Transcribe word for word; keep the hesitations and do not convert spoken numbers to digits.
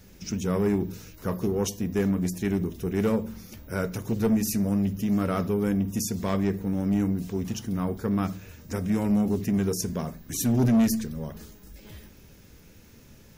čuđavaju kako je uopšte ideje magistrirao i doktorirao, e, tako da mislim on niti ima radove, niti se bavi ekonomijom i političkim naukama da bi on mogao time da se bavi. Mislim, budem iskren ovako.